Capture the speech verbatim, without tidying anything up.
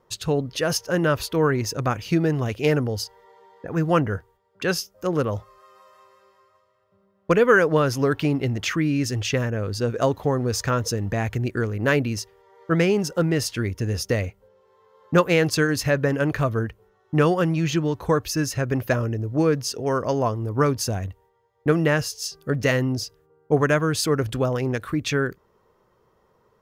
told just enough stories about human-like animals that we wonder, just a little. Whatever it was lurking in the trees and shadows of Elkhorn, Wisconsin back in the early nineties remains a mystery to this day. No answers have been uncovered, no unusual corpses have been found in the woods or along the roadside, no nests or dens or whatever sort of dwelling a creature